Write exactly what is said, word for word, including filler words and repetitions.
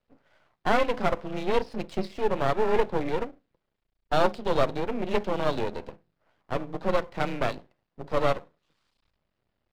Aynı karpuzun yarısını kesiyorum abi, öyle koyuyorum. altı dolar diyorum, millet onu alıyor dedi. Abi bu kadar tembel, bu kadar